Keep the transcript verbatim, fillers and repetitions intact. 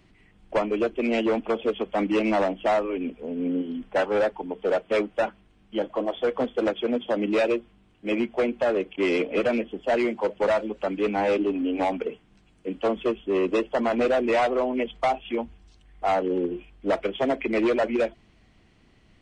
cuando ya tenía yo un proceso también avanzado en, en mi carrera como terapeuta, y al conocer constelaciones familiares me di cuenta de que era necesario incorporarlo también a él en mi nombre. Entonces, eh, de esta manera le abro un espacio a la persona que me dio la vida